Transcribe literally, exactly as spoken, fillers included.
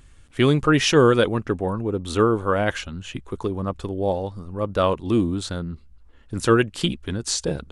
Feeling pretty sure that Winterbourne would observe her action, she quickly went up to the wall and rubbed out lose and inserted keep in its stead.